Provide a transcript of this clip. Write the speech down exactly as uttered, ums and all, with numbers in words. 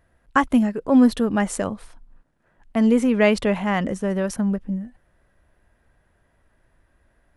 I think I could almost do it myself. And Lizzie raised her hand as though there was some whip in it.